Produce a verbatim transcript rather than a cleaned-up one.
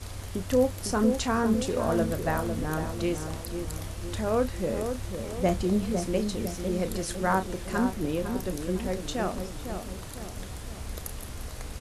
He talked some time to Oliver about Mount Desert, told her that in his letters he had described the company of the different hotels.